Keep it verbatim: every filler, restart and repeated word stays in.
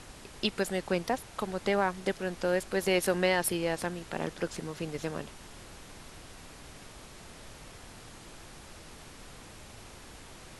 Y pues me cuentas cómo te va. De pronto después de eso me das ideas a mí para el próximo fin de semana.